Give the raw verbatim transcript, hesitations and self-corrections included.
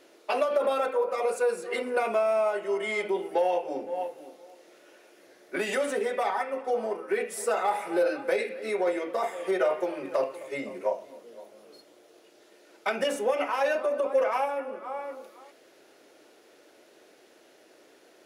Allah Tabaraka wa Ta'ala says, إِنَّمَا يُرِيدُ اللَّهُ لِيُذْهِبَ عَنْكُمُ الرِّجْسَ أَهْلَ الْبَيْتِ وَيُطَهِّرَكُمْ تَطْهِيرًا. And this one ayat of the Quran